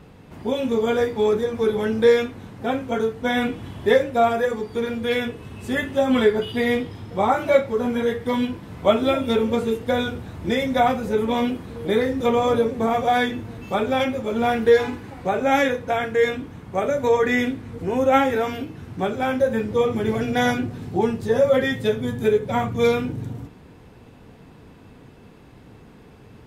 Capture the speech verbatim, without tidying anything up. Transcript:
பூங்குவலை போதில் ஒரு வண்டேன் கண் படுப்பேன் தேங்காதே புத்திருந்தேன் சீர்த்தமிழை பற்றேன் வாங்க குடம் நிறைக்கும் வல்லம் பெரும்பசுக்கள் நீங்காத செல்வம் நிறைந்தலோர் எம்பாவாய் பல்லாண்டு பல்லாண்டு பல்லாயிரத்தாண்டு பல கோடி நூறாயிரம் மல்லாண்ட தென்தோல் மணிவண்ணன் உன் சேவடி செவ்வி திருக்காப்பு